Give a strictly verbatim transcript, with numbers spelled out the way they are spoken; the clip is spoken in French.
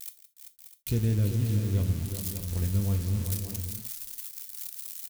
Quel est l'avis du gouvernement? Pour les mêmes raisons.